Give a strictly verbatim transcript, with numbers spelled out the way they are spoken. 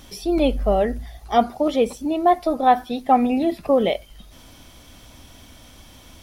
Cinécole, un projet cinématographique en milieu scolaire.